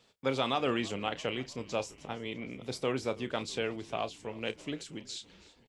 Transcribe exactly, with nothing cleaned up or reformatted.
there's another reason, actually. It's not just, I mean, the stories that you can share with us from Netflix, which